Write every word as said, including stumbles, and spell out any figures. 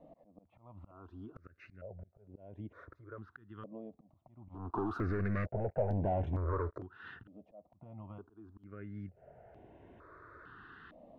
začala v září a začíná obvykle v září. Příbramské divadlo je v tomto směru výjimkou, sezóny má podle kalendářního roku. Do začátku té nové tedy zbývají